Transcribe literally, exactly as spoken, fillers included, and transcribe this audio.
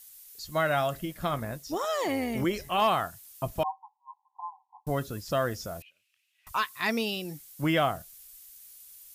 Smart Alecky comments. What? We are a f unfortunately. Sorry, Sasha. I, I mean... We are.